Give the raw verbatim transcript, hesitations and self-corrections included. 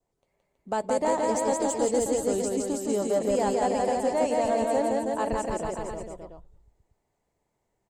Batera, estatus bereziko instituzio berria aldarrikatzera iragartzen arrastera.